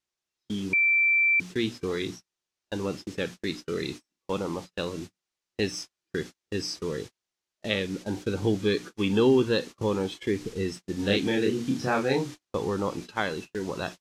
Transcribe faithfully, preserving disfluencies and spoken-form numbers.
he three stories, and once he's heard three stories, Connor must tell him his truth, his story. Um, and for the whole book, we know that Connor's truth is the nightmare that he keeps having, but we're not entirely sure what that